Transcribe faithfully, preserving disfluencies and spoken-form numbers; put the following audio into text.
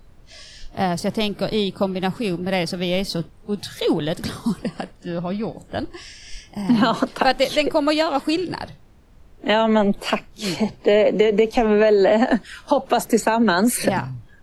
Så jag tänker i kombination med det, så vi är så otroligt glada att du har gjort den. Ja, tack. För att det, den kommer att göra skillnad. Ja, men tack. Det, det, det kan vi väl hoppas tillsammans. Ja.